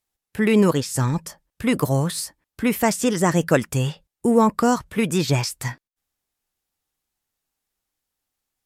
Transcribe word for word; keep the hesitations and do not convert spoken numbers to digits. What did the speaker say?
plus nourrissantes, plus grosses, plus faciles à récolter ou encore plus digestes.